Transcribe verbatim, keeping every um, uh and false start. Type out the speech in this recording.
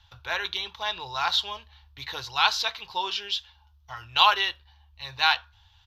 a better game plan than the last one, because last second closures are not it, and that